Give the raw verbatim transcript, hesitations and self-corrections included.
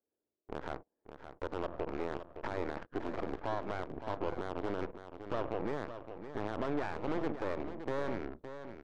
นะครับแต่สำหรับผมเนี่ยใช่นะคือผมชอบมากผมชอบรถมากเพราะฉะนั้นสำหรับผมเนี่ยนะฮะบางอย่างก็ไม่จำเป็นเช่น